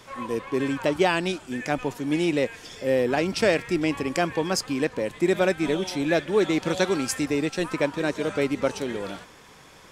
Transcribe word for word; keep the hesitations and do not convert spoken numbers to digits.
per gli italiani in campo femminile eh, la Incerti, mentre in campo maschile Pertile, vale a dire Lucilla, due dei protagonisti dei recenti campionati europei di Barcellona.